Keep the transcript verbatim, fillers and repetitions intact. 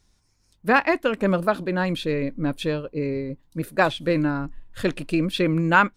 והאתר כמרווח ביניים שמאפשר אה, מפגש בין החלקיקים, שהם